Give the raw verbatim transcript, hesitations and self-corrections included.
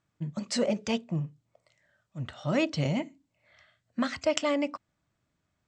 und zu entdecken. Und heute macht der kleine